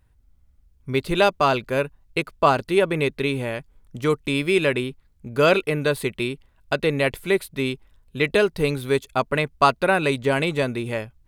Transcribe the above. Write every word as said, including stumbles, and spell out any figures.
ਮਿਥਿਲਾ ਪਾਲਕਰ ਇੱਕ ਭਾਰਤੀ ਅਭਿਨੇਤਰੀ ਹੈ ਜੋ ਟੀਵੀ ਲੜੀ ਗਰਲ ਇਨ ਦ ਸਿਟੀ ਅਤੇ ਨੈੱਟਫਲਿਕਸ ਦੀ ਲਿਟਲ ਥਿੰਗਸ ਵਿੱਚ ਆਪਣੇ ਪਾਤਰਾਂ ਲਈ ਜਾਣੀ ਜਾਂਦੀ ਹੈ।